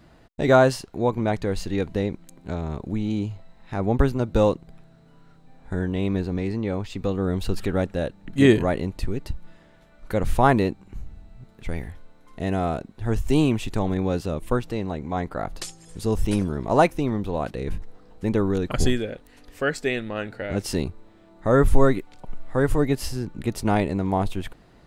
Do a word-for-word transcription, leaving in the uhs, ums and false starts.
Hey guys, welcome back to our city update. Uh, we have one person that built. Her name is Amazing Yo. She built a room, so let's get right that get yeah. right into it. Gotta find it. It's right here. And uh, her theme, she told me, was uh, first day in like Minecraft. It was a little theme room. I like theme rooms a lot, Dave. I think they're really cool. I see that. First day in Minecraft. Let's see. Hurry before it, hurry before it gets gets night and the monsters.